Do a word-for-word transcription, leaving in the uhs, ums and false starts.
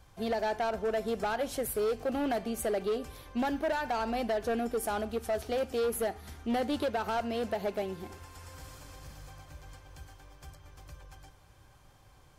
लगातार हो रही बारिश से कुनू नदी से लगे मनपुरा गांव में दर्जनों किसानों की फसलें तेज नदी के बहाव में बह गई हैं।